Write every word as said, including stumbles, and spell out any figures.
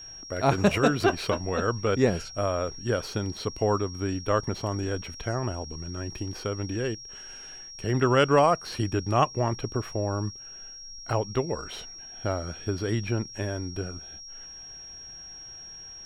back in Jersey somewhere. But yes, uh, yes, in support of the Darkness on the Edge of Town album in nineteen seventy-eight. Came to Red Rocks. He did not want to perform outdoors. Uh, his agent and uh,